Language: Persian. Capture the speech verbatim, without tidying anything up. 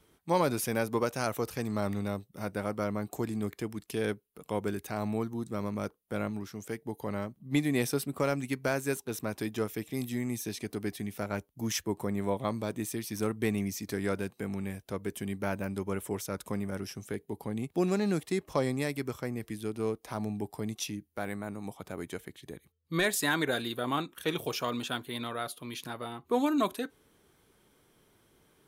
محمد حسین از بابت حرفات خیلی ممنونم. حداقل برای من کلی نکته بود که قابل تأمل بود و من باید برم روشون فکر بکنم. میدونی احساس میکنم دیگه بعضی از قسمت‌های جا فکری اینجوری نیستش که تو بتونی فقط گوش بکنی، واقعا باید یه سری چیزا رو بنویسی تا یادت بمونه، تا بتونی بعداً دوباره فرصت کنی و روشون فکر بکنی. به عنوان نکته پایانی اگه بخواید این اپیزودو تموم بکنی چی برای من و مخاطبای جا فکری داریم؟ مرسی امیرعلی و من خیلی خوشحال میشم که اینا رو از تو میشنوم. به عنوان نکته